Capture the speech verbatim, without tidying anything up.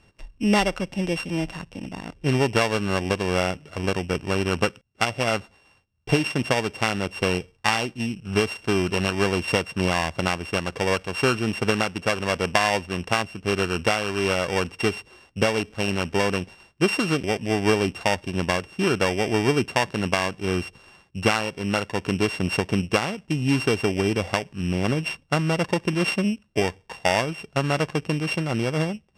medical condition you're talking about. And we'll delve into a little of that a little bit later, but I have patients all the time that say, I eat this food and it really sets me off. And obviously I'm a colorectal surgeon, so they might be talking about their bowels being constipated or diarrhea or it's just belly pain or bloating. This isn't what we're really talking about here, though. What we're really talking about is diet and medical conditions. So can diet be used as a way to help manage a medical condition or cause a medical condition on the other hand?